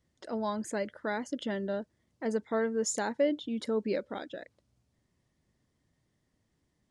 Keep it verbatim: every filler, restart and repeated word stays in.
alongside Crass Agenda as a part of the Savage Utopia project.